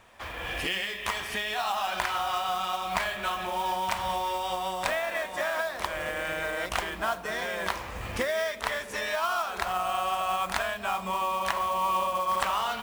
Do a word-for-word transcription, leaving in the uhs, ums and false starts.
के कैसे आला में नमो तेरे जय के न दे के कैसे आला में नमो